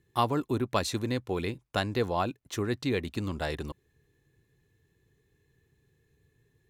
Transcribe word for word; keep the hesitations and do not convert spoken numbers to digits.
അവൾ ഒരു പശുവിനെപ്പോലെ തന്റെ വാൽ ചുഴറ്റിയടിക്കുന്നുണ്ടായിരുന്നു.